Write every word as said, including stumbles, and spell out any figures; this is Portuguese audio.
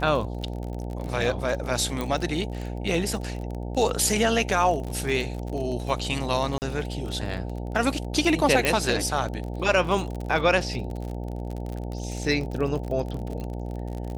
Oh. Vai, vai, vai assumir o Madrid. E aí eles estão... Pô, seria legal ver o Joaquim Low no Leverkusen. É. Pra ver o que, que, que ele consegue fazer, sabe? Agora, vamos... Agora sim. Você entrou no ponto bom.